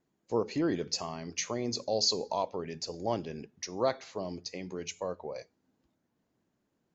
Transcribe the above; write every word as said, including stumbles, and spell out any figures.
For a period of time, trains also operated to London direct from Teignbridge Parkway.